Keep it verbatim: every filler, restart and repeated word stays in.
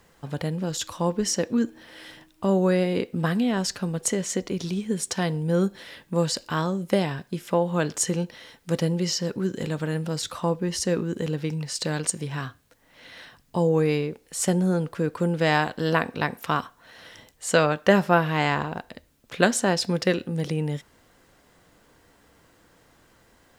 og hvordan vores kroppe ser ud. Og øh, mange af os kommer til at sætte et lighedstegn med vores eget værd i forhold til, hvordan vi ser ud, eller hvordan vores kroppe ser ud, eller hvilken størrelse vi har. Og øh, sandheden kunne jo kun være langt, langt fra. Så derfor har jeg plus size model Malene